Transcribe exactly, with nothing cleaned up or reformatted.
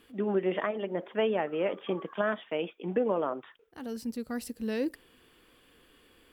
doen we dus eindelijk na twee jaar weer het Sinterklaasfeest in Bungeland. Nou, dat is natuurlijk hartstikke leuk.